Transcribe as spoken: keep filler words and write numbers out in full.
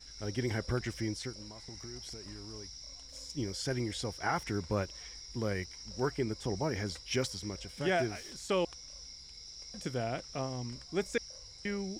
uh, getting hypertrophy in certain muscle groups that you're really, you know, setting yourself after, but like working the total body has just as much effective. Yeah. So to that, um, let's say you